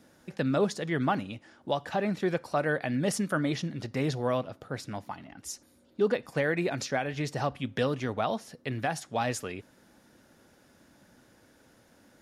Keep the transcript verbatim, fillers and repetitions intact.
Make the most of your money while cutting through the clutter and misinformation in today's world of personal finance. You'll get clarity on strategies to help you build your wealth, invest wisely,